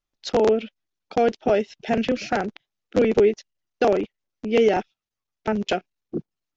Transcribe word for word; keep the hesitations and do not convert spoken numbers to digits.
Töwr, coed poeth, pen rhiwllan, brwyfwyd, doi, ieuaf, banjo.